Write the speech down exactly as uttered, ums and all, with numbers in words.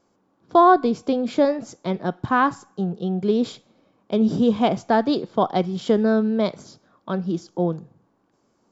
four distinctions and a pass in English and he had studied for additional maths on his own